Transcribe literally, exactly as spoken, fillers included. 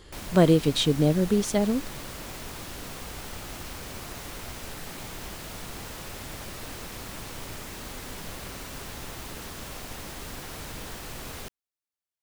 But if it should never be settled?